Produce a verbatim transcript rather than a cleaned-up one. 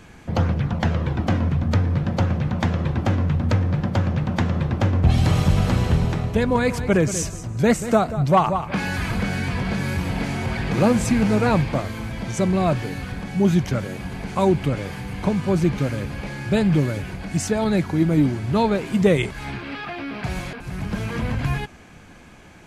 Demo Ekspres dvesta dva. Lansirna rampa za mlade, muzičare, autore, kompozitore, bendove i sve one koji imaju nove ideje.